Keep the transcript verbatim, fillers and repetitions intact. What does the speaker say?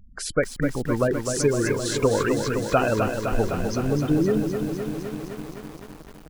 Expect people to write serious stories and dialect vocals in them, do you?